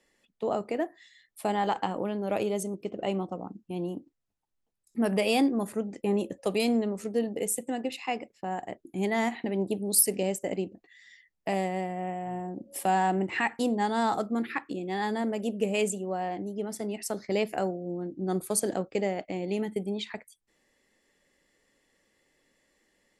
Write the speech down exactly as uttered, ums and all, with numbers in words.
يحطوه او كده. فانا لا، هقول ان رأيي لازم الكتب قايمة طبعا يعني. مبدئيا المفروض يعني الطبيعي ان المفروض الست ما تجيبش حاجة، فهنا احنا بنجيب نص الجهاز تقريبا. آه فمن حقي ان انا اضمن حقي يعني. انا انا لما اجيب جهازي ونيجي مثلا يحصل خلاف او ننفصل او كده، آه ليه ما تدينيش حاجتي؟